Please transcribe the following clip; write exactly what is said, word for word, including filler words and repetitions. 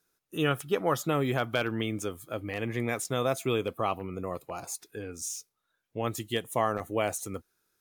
you know, if you get more snow, you have better means of, of managing that snow. That's really the problem in the Northwest is once you get far enough west and the